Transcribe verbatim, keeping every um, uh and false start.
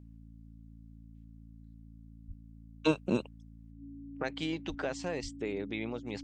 Mm, mm, Aquí tu casa, este, vivimos mi